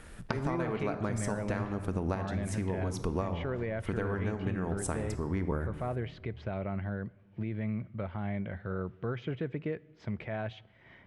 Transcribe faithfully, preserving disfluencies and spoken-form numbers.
I thought I would let myself down over the ledge and see what was below, for there were no mineral signs where we were. Her father skips out on her, leaving behind her birth certificate, some cash,